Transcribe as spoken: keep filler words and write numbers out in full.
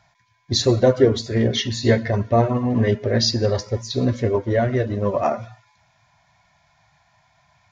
I soldati austriaci si accamparono nei pressi della stazione ferroviaria di Novara.